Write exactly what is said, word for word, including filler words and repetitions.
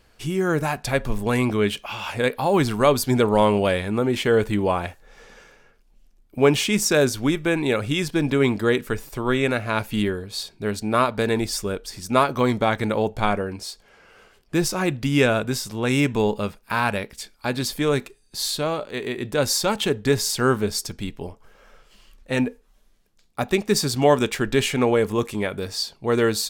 hear that type of language, oh, it always rubs me the wrong way. And let me share with you why. When she says, we've been, you know, he's been doing great for three and a half years. There's not been any slips. He's not going back into old patterns. This idea, this label of addict, I just feel like so it, it does such a disservice to people. And I think this is more of the traditional way of looking at this, where there's